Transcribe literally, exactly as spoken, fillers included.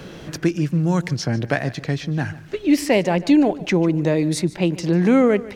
To be even more concerned about education now. But you said, I do not join those who paint a lurid